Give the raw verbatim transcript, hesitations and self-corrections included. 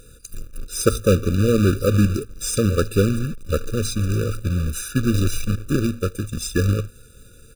Certains, comme Mohamed Habib Samarkand, la considèrent comme une philosophie péripatéticienne